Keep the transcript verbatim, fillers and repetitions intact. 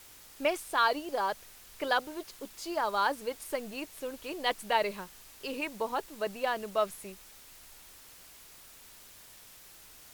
ਮੈਂ ਸਾਰੀ ਰਾਤ ਕਲੱਬ ਵਿੱਚ ਉੱਚੀ ਆਵਾਜ਼ ਵਿੱਚ ਸੰਗੀਤ ਸੁਣ ਕੇ ਨੱਚਦਾ ਰਿਹਾ। ਇਹ ਬਹੁਤ ਵਧੀਆ ਅਨੁਭਵ ਸੀ।